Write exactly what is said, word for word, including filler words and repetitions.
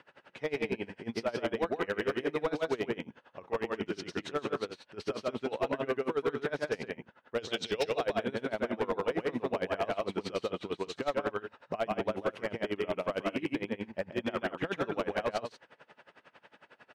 Kane inside a work area in the West Wing. According to the Secret Service, the substance will undergo further testing. President Joe Biden and his family were away from the White House when the substance was discovered. Biden left for Camp David on Friday evening and did not return to the White House